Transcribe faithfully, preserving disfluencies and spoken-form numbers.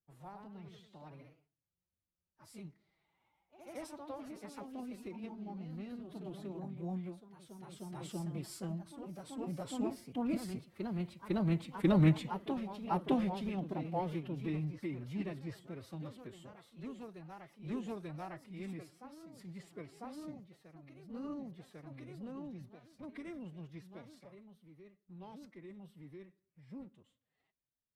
gravado na história. Assim, essa torre, essa torre seria um monumento do seu orgulho, da sua, da sua ambição e da sua, e da sua tolice. Finalmente, finalmente, finalmente, a torre tinha, a torre tinha o propósito de impedir a dispersão das pessoas. Deus ordenara que, Deus ordenara que eles se dispersassem. Não, disseram eles, não, não queremos nos dispersar. Nós queremos viver juntos.